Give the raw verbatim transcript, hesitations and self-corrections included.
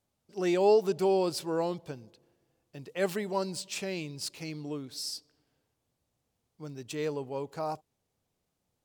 All the doors were opened, and everyone's chains came loose. When the jailer woke up,